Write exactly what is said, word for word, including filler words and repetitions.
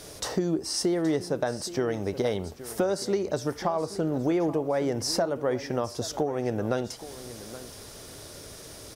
two serious events during the game. Firstly, as Richarlison wheeled away in celebration after scoring in the ninetieth.